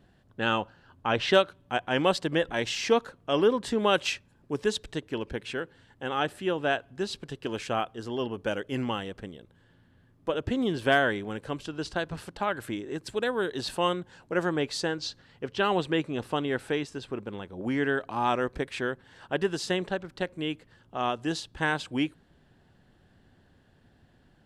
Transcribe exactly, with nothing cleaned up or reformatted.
Now, I shook, I, I must admit, I shook a little too much with this particular picture, and I feel that this particular shot is a little bit better, in my opinion. But opinions vary when it comes to this type of photography. It's whatever is fun, whatever makes sense. If John was making a funnier face, this would have been like a weirder, odder picture. I did the same type of technique uh, this past week.